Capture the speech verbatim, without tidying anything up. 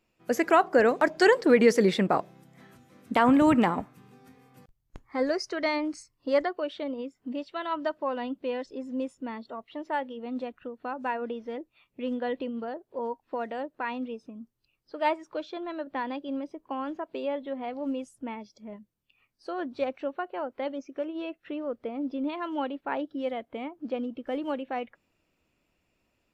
उसे क्रॉप करो और तुरंत वीडियो सॉल्यूशन पाओ। Download now. Hello students, here the question is, which one of the following pairs is mismatched? Options are given: jatropha, biodiesel, ringle timber, oak, fodder, pine resin. So guys, इस question में हमें बताना है कि इनमें से कौन सा पेयर जो है वो मिसमैच्ड है। सो so, जैट्रोफा क्या होता है? बेसिकली ये एक ट्री होते हैं जिन्हें हम मॉडिफाई किए रहते हैं, जेनेटिकली मॉडिफाइड